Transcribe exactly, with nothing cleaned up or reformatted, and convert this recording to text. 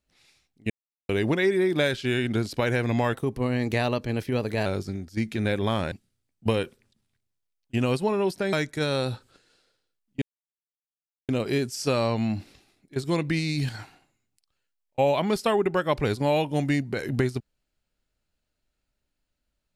You know, they went eighty-eight last year, despite having Amari Cooper and Gallup and a few other guys and Zeke in that line. But, you know, it's one of those things like, uh, you know, it's um, it's going to be all, I'm going to start with the breakout players. It's all going to be based